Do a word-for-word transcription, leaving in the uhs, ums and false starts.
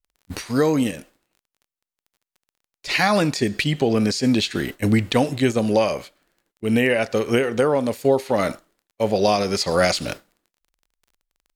brilliant, talented people in this industry, and we don't give them love when they're at the they're they're on the forefront of a lot of this harassment.